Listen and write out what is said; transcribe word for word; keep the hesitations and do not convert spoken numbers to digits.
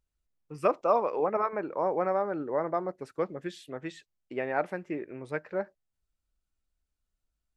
بالظبط اه. وانا بعمل اه وانا بعمل وانا بعمل تاسكات، مفيش مفيش يعني عارفه انت المذاكره.